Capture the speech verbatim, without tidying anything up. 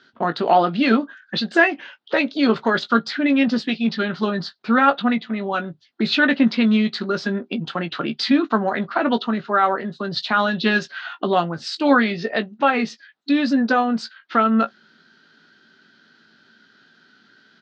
or to all of you, I should say. Thank you, of course, for tuning in to Speaking to Influence throughout twenty twenty-one. Be sure to continue to listen in twenty twenty-two for more incredible twenty-four hour influence challenges, along with stories, advice, do's and don'ts from